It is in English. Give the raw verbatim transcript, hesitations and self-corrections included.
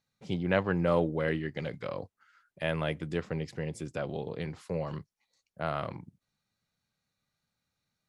you never know where you're going to go, and like the different experiences that will inform um,